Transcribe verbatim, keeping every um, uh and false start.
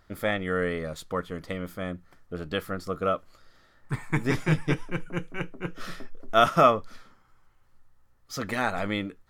fan. You're a uh, sports entertainment fan. There's a difference. Look it up. uh, so, God, I mean,